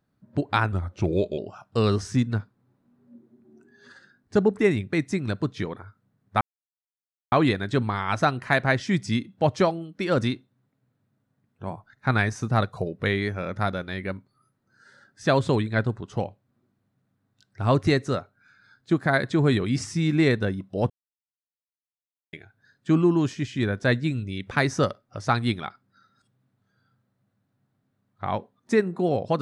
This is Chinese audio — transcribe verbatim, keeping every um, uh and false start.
不安啊、作呕啊、恶心啊。这部电影被禁了不久呢，导演呢就马上开拍续集《博中》第二集。哦，看来是他的口碑和他的那个销售应该都不错。然后接着就开就会有一系列的以博就陆陆续续的在印尼拍摄和上映了。好，见过或者